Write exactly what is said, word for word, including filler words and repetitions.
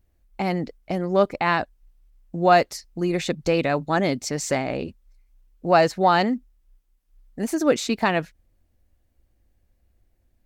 and and look at what leadership data wanted to say was, one, this is what she kind of